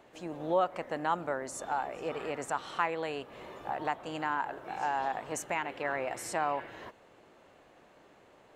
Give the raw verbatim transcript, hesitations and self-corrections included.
If you look at the numbers, uh, it, it is a highly uh, Latina, uh, Hispanic area. So